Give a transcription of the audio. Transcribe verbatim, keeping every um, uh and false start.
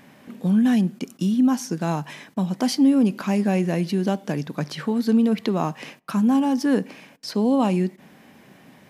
オンラインって言いますが、まあ、私のように海外在住だったりとか地方住みの人は必ずそうは言っ